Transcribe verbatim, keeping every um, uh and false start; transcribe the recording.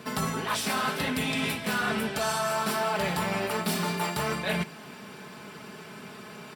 Lasciatemi cantare.